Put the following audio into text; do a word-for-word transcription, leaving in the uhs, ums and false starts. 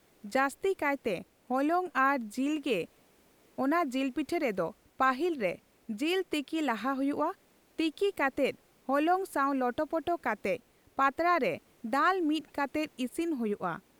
ᱡᱟᱹᱥᱛᱤ ᱠᱟᱭᱛᱮ ᱦᱚᱞᱚᱝ ᱟᱨ ᱡᱤᱞ ᱜᱮ ᱚᱱᱟ ᱡᱤᱞᱯᱤᱴᱷᱟᱹ ᱨᱮᱫᱚ ᱯᱟᱹᱦᱤᱞ ᱨᱮ ᱡᱤᱞ ᱛᱤᱠᱤ ᱞᱟᱦᱟ ᱦᱩᱭᱩᱜᱼᱟ᱾ ᱛᱤᱠᱤ ᱠᱟᱛᱮᱫ ᱦᱚᱞᱚᱝ ᱥᱟᱣ ᱞᱚᱴᱚᱼᱯᱚᱴᱚ ᱠᱟᱛᱮᱫ ᱯᱟᱛᱲᱟ ᱨᱮ ᱫᱟᱞ ᱢᱤᱫ ᱠᱟᱛᱮᱫ ᱤᱥᱤᱱ ᱦᱩᱭᱩᱜᱼᱟ᱾